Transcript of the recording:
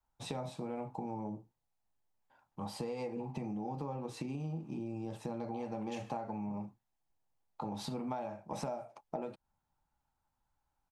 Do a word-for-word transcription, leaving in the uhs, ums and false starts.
O sea, se demoraron como, no sé, veinte minutos o algo así, y al final la comida también estaba como, como súper mala. O sea, a lo